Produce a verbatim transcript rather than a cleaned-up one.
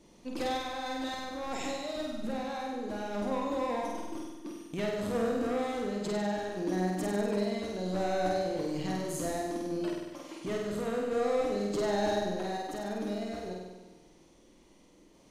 كان محبا له يدخل الجنة من غير حزن يدخل الجنة